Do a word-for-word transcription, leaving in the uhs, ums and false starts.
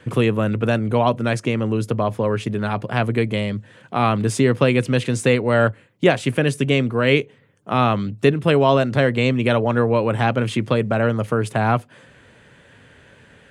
Cleveland, but then go out the next game and lose to Buffalo, where she did not have a good game. Um, to see her play against Michigan State, where, yeah, she finished the game great, um, didn't play well that entire game, and you got to wonder what would happen if she played better in the first half.